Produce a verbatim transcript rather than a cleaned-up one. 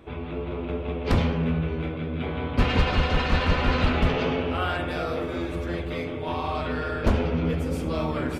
I know who's drinking water. It's a slower